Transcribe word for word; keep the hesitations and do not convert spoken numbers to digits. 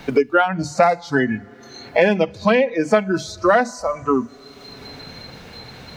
The ground is saturated. And then the plant is under stress, under